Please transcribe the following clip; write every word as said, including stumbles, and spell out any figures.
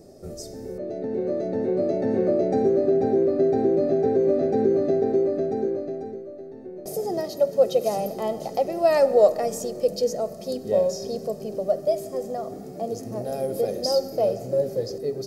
This is a national portrait gallery, and everywhere I walk I see pictures of people, yes. people, people, but this has not any type, no face. no face. No face. It was